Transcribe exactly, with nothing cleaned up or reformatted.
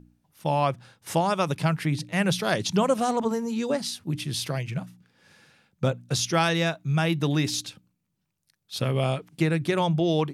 Five, five other countries and Australia. It's not available in the U S, which is strange enough. But Australia made the list. So uh, get a, get on board